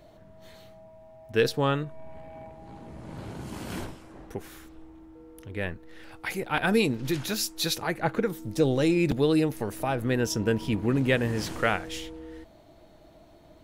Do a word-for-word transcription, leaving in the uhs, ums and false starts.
This one. Poof. Again. I, I mean, just, just I, I could have delayed William for five minutes and then he wouldn't get in his crash.